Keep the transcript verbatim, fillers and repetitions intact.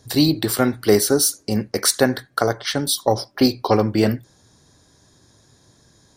Three different places in extant collections of pre-Columbian